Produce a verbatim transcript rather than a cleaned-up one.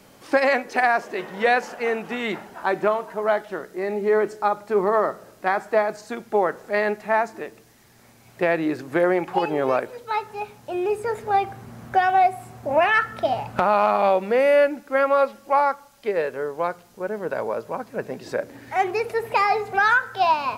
Fantastic. Yes, indeed. I don't correct her. In here, it's up to her. That's Dad's soup board. Fantastic. Daddy is very important and in your life. Like the, and this is like Grandma's rocket. Oh, man. Grandma's rocket, or rock, whatever that was. Rocket, I think you said. And this is Daddy's rocket.